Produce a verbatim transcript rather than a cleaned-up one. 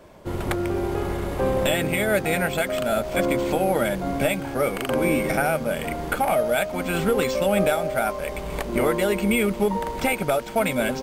And here at the intersection of fifty-four and Bank Road, we have a car wreck which is really slowing down traffic. Your daily commute will take about twenty minutes.